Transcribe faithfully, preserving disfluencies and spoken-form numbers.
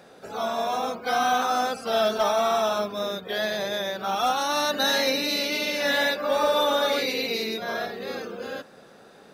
का सलाम कहना नहीं है कोई